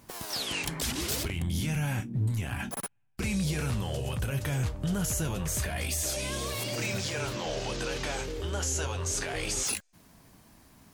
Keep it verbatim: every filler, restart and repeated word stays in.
Премьера дня. Премьера нового трека на Seven Skies. Премьера нового трека на Seven Skies.